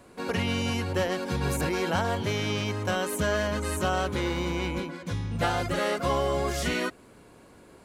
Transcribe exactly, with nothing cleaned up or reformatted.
Pride, zrela leta se zabe, da drevo živ.